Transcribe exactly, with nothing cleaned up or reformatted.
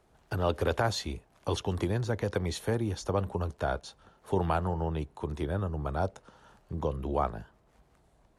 En el Cretaci, els continents d'aquest hemisferi estaven connectats, formant un únic continent anomenat Gondwana.